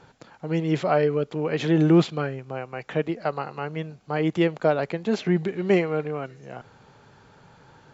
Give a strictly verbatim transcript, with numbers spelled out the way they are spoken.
I mean if I were to actually lose my my my credit uh my my I mean my A T M card I can just re~ make a new one ya